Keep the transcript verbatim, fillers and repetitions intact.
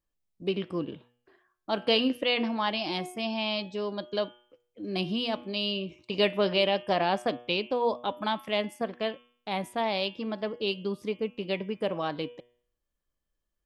बिल्कुल। और कई फ्रेंड हमारे ऐसे हैं जो मतलब नहीं अपनी टिकट वगैरह करा सकते, तो अपना फ्रेंड सर्कल ऐसा है कि मतलब एक दूसरे की टिकट भी करवा लेते